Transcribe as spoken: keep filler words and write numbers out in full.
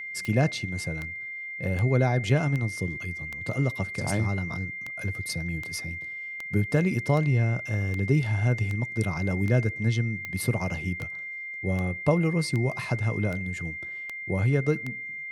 سكيلاتشي مثلا هو لاعب جاء من الظل أيضا وتألق في كأس العالم عام ألف وتسعمائة وتسعين. بالتالي إيطاليا لديها هذه المقدرة على ولادة نجم بسرعة رهيبة، وباولو روسي هو أحد هؤلاء النجوم. وهي